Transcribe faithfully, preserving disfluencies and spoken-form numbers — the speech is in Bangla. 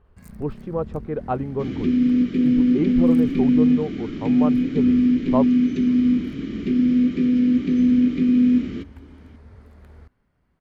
পশ্চিমা ছকের আলিঙ্গন করি, কিন্তু এই ধরনের সৌজন্য ও সম্মান হিসেবে সব